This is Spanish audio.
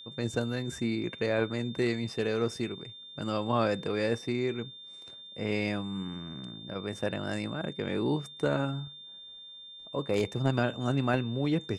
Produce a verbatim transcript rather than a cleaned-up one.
Estoy pensando en si realmente mi cerebro sirve. Bueno, vamos a ver, te voy a decir, em, voy a pensar en un animal que me gusta. Ok, este es un animal, un animal muy específico.